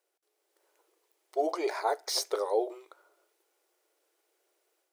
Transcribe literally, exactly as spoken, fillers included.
Vogelhackstrauung